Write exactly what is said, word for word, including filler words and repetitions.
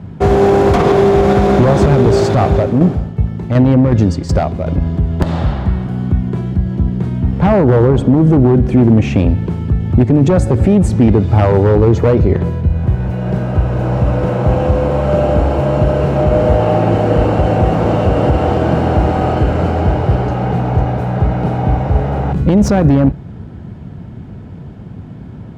You also have the stop button and the emergency stop button. Power rollers move the wood through the machine. You can adjust the feed speed of the power rollers right here. Inside the